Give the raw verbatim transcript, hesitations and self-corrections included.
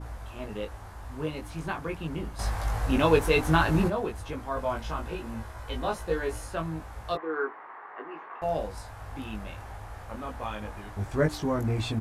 candidate when it's he's not breaking news. You know, it's it's not. We know it's Jim Harbaugh and Sean Payton, unless there is some other, at least calls being made. I'm not buying it, dude. The threats to our nation